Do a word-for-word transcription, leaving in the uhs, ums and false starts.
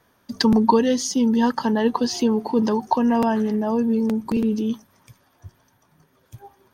Mfite umugore simbihakana ariko simukunda kuko nabanye nawe bingwiririye.